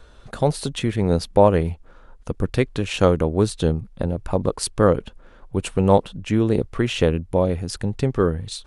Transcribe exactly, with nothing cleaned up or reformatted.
Constituting this body, the Protector showed a wisdom and a public spirit which were not duly appreciated by his contemporaries.